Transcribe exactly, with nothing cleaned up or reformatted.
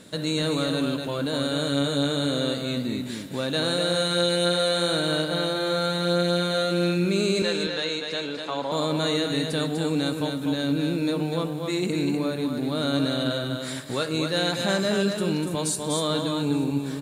الهدي ولا القلائد ولا آمين البيت الحرام يبتغون فضلا من ربهم ورضوانا وإذا حللتم فاصطادوا